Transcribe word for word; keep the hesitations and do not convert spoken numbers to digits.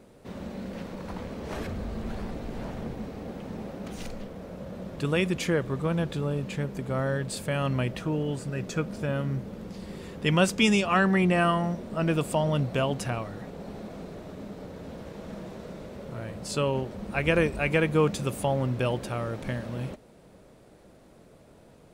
Delay the trip. We're going to have to delay the trip. The guards found my tools and they took them. They must be in the armory now under the fallen bell tower. Alright, so I gotta I gotta go to the fallen bell tower apparently.